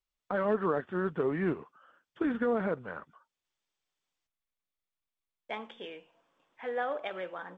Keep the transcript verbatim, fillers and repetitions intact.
I R Director at DouYu. Please go ahead, ma'am. Thank you. Hello, everyone.